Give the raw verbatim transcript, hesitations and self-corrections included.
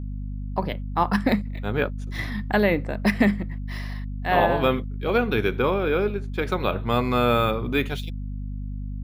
Okej, okay, ja. Vem vet? Eller inte. Ja, vem, jag vet inte riktigt. Jag, jag är lite tveksam där. Men uh, det är kanske